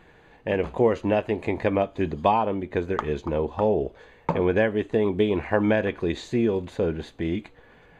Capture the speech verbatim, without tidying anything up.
And of course nothing can come up through the bottom because there is no hole. And with everything being hermetically sealed, so to speak,